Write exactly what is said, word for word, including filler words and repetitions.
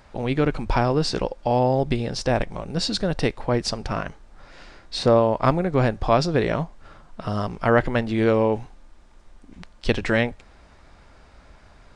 when we go to compile this, it'll all be in static mode. And this is going to take quite some time. So I'm going to go ahead and pause the video. Um, I recommend you go get a drink,